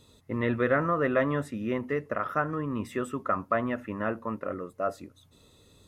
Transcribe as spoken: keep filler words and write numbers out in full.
En el verano del año siguiente, Trajano inició su campaña final contra los dacios.